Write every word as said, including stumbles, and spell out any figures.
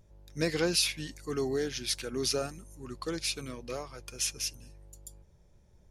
Maigret suit Holloway jusqu'à Lausanne où le collectionneur d'art est assassiné.